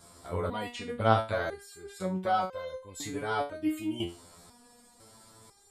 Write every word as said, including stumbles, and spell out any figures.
oramai celebrata, salutata, considerata, definita.